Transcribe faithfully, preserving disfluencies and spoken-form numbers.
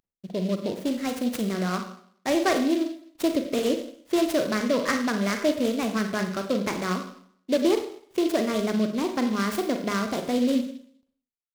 của một bộ phim hay chương trình nào đó. Ấy vậy nhưng trên thực tế, phiên chợ bán đồ ăn bằng lá cây thế này hoàn toàn có tồn tại đó. Được biết, phiên chợ này là một nét văn hóa rất độc đáo tại Tây Ninh.